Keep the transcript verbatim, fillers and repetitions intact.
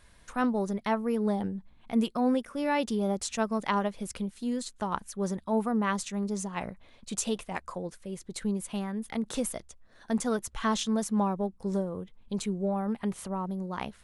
trembled in every limb, and the only clear idea that struggled out of his confused thoughts was an overmastering desire to take that cold face between his hands and kiss it until its passionless marble glowed into warm and throbbing life.